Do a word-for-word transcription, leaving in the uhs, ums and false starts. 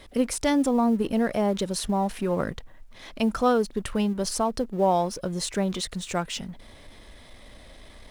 It extends along the inner edge of a small fjord, enclosed between basaltic walls of the strangest construction.